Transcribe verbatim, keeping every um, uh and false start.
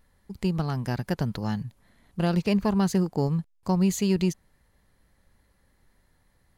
bukti melanggar ketentuan. Beralih ke informasi hukum, Komisi Yudisial